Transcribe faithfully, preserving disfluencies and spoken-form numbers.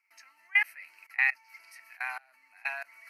terrific at um, uh,